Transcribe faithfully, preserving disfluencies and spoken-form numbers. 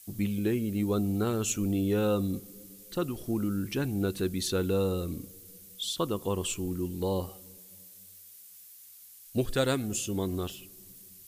بالليل والناس نيام تدخل الجنة بسلام. Sadaka Resulullah. Muhterem Müslümanlar,